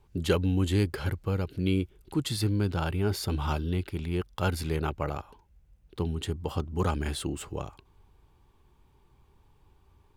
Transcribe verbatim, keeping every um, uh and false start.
جب مجھے گھر پر اپنی کچھ ذمہ داریاں سنبھالنے کے لیے قرض لینا پڑا تو مجھے بہت برا محسوس ہوا۔